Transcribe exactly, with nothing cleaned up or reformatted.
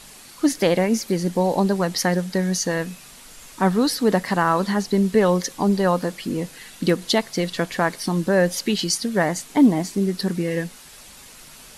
whose data is visible on the website of the reserve. A roost with a cutout has been built on the other pier, with the objective to attract some bird species to rest and nest in the Torbiere.